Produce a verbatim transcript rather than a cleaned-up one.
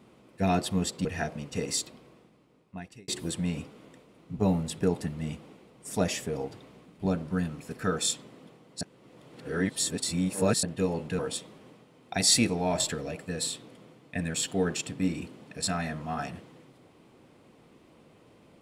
God's most deep would have me taste. My taste was me, bones built in me, flesh-filled, blood-brimmed the curse. See fuss and dull doors. I see the lost are like this, and they're scourged to be, as I am mine.